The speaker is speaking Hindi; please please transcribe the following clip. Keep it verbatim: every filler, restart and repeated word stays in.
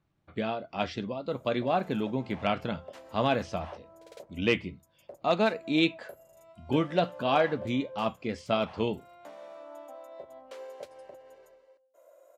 प्यार, आशीर्वाद और परिवार के लोगों की प्रार्थना हमारे साथ है। लेकिन अगर एक गुड लक कार्ड भी आपके साथ हो